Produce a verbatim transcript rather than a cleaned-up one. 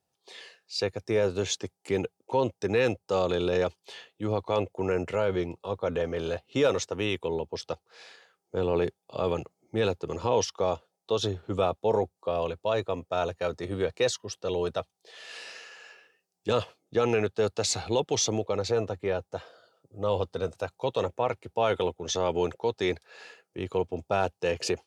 sekä tietystikin Continentalille ja Juha Kankkunen Driving Academylle hienosta viikonlopusta. Meillä oli aivan mielettömän hauskaa, tosi hyvää porukkaa oli paikan päällä, käytiin hyviä keskusteluita. Ja Janne nyt ei ole tässä lopussa mukana sen takia, että nauhoittelen tätä kotona parkkipaikalla, kun saavuin kotiin viikonlopun päätteeksi.